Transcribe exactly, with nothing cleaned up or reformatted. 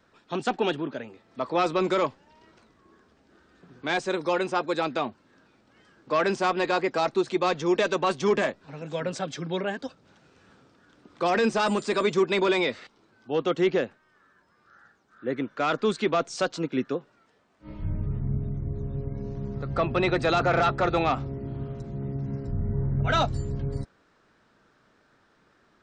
हम सबको मजबूर करेंगे। बकवास बंद करो। मैं सिर्फ गॉर्डन साहब को जानता हूँ। गॉर्डन साहब ने कहा कि कारतूस की बात झूठ है तो बस झूठ है। और अगर गॉर्डन साहब झूठ बोल रहे हैं तो? गॉर्डन साहब मुझसे कभी झूठ नहीं बोलेंगे। वो तो ठीक है, लेकिन कारतूस की बात सच निकली तो तो कंपनी को जलाकर राख कर दूंगा। बढ़ो।